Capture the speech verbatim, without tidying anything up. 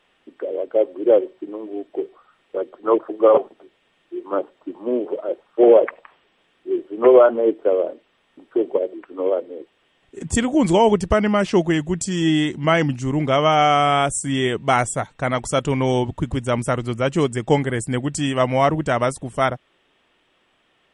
vakabvira rusununguko, but tinofunga kuti we must move us forward. Zvinovanetsa vanhu, ichokwadi zvinovanetsa. Tiri kunzwawo kuti pane mashoko ekuti Mai Mujuru ngavasiye basa kana kusatono kwikwidza musarudzo dzacho dzeCongress nekuti vamwe vari kuti havasi kufara.